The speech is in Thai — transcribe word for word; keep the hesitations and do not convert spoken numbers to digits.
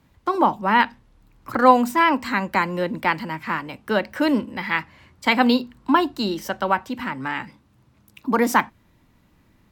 ต้องบอกว่าโครงสร้างทางการเงินการธนาคารเนี่ยเกิดขึ้นนะคะใช้คำนี้ไม่กี่ศตวรรษที่ผ่านมาบริษัท